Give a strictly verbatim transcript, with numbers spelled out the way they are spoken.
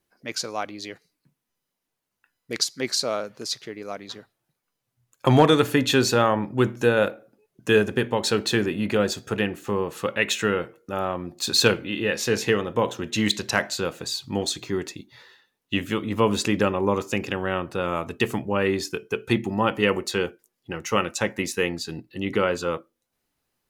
Makes it a lot easier. Makes makes uh, the security a lot easier. And what are the features um, with the the the Bitbox O two that you guys have put in for for extra? Um, to, so yeah, it says here on the box, reduced attack surface, more security. You've you've obviously done a lot of thinking around uh, the different ways that, that people might be able to, you know, try and attack these things, and, and you guys are